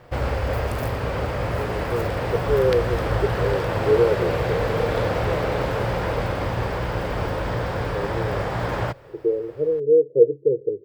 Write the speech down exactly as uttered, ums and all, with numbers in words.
지금 하는 게 저부터 좀